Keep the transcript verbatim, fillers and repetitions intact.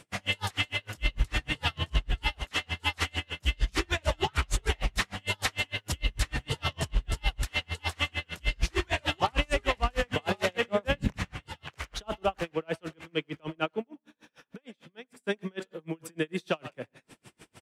Շատ ուրախ ենք, որ այսօր գնում եք Վիտամին ակումբում։ Դե ինչ, մենք սկսենք մեր մուլտիների շարքը։